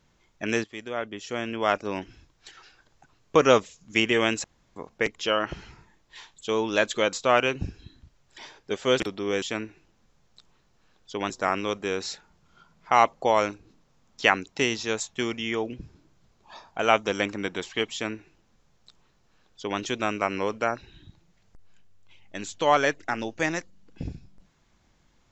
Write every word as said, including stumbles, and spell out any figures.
In this video, I'll be showing you how to put a video inside a picture. So let's get started. The first thing to do is, so once download this app called Camtasia Studio. I'll have the link in the description. So once you're done, download that, install it and open it.